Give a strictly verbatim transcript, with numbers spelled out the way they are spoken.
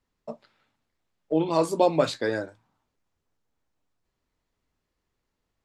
Onun hazzı bambaşka yani.